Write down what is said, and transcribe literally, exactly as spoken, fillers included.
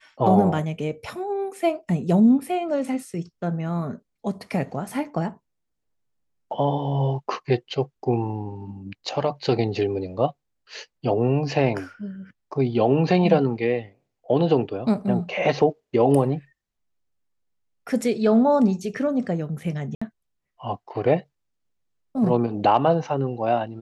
너는 어, 만약에 평생, 아니, 영생을 살 수 있다면 어떻게 할 거야? 살 거야? 어, 그게 조금 철학적인 질문인가? 영생. 그, 그 어, 영생이라는 게 어느 정도야? 응, 그냥 응. 계속? 영원히? 그지, 영원이지. 그러니까 영생 아니야? 아, 그래? 응. 그러면 나만 사는 거야?